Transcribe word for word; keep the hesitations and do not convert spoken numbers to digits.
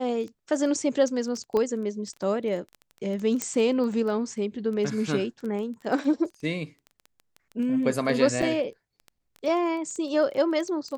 É, fazendo sempre as mesmas coisas, a mesma história, eh, vencendo o vilão sempre do mesmo jeito, né, então Sim, uma Uhum. coisa mais genérica. Você é, sim, eu eu mesma sou